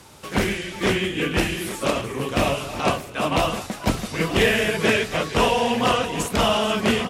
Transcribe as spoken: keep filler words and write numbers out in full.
Лиса в руках автомат. Мы в небе, как дома, и с нами